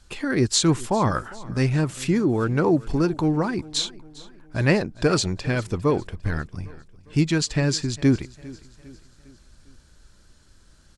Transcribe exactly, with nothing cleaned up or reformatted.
carry it so far they have few or no political rights. An ant doesn't have the vote, apparently. He just has his duty.